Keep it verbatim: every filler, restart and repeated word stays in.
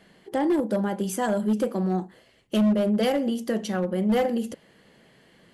tan automatizados, ¿viste? Como en vender, listo, chau, vender, listo.